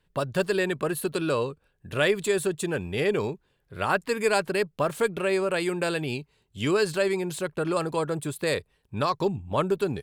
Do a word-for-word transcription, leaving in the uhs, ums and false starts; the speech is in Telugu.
పద్ధతిలేని పరిస్థితుల్లో డ్రైవ్ చేసొచ్చిన నేను రాత్రికి రాత్రే పర్ఫెక్ట్ డ్రైవర్ అయ్యుండాలని యుఎస్ డ్రైవింగ్ ఇన్స్ట్రక్టర్లు అనుకోవడం చూస్తే నాకు మండుతుంది.